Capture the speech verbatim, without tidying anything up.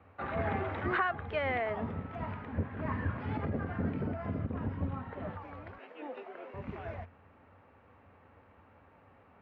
Pumpkin.